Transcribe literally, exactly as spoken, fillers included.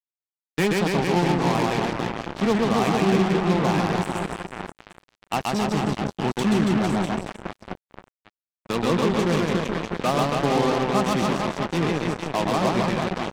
電車と道路の間に広く空いているところがあります。足元にご注意ください。The local train bound for Hachiman is arriving.